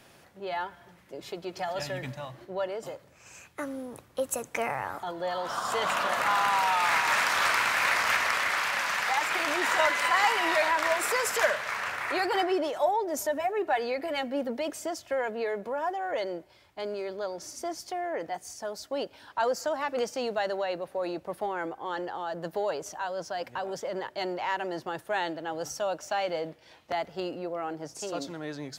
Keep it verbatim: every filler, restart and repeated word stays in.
Yeah? Should you tell us? Yeah, you can tell. What is it? Um, it's a girl. A little sister. Oh. That's going to be so exciting. You're going to have a little sister. You're going to be the oldest of everybody. You're going to be the big sister of your brother and, and your little sister. That's so sweet. I was so happy to see you, by the way, before you perform on uh, The Voice. I was like, yeah. I was, and, and Adam is my friend, and I was so excited that he, you were on his team. Such an amazing experience.